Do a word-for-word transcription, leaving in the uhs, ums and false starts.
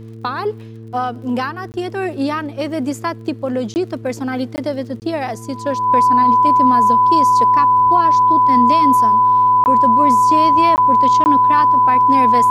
palë. Nga ana tjetër janë edhe disa tipologji të personaliteteve të tjera, siç është personaliteti mazokist, që ka po ashtu tendencën për të bërë zgjedhje, për të qenë në krah të partnerëve